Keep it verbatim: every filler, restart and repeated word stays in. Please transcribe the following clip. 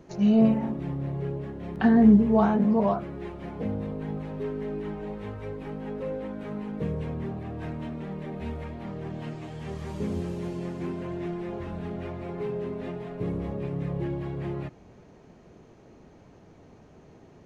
Yeah. And one more.